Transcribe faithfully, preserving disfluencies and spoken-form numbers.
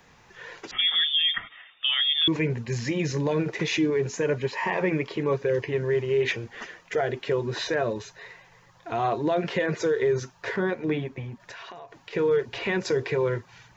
Moving the diseased lung tissue instead of just having the chemotherapy and radiation try to kill the cells. Uh, lung cancer is currently the top killer, cancer killer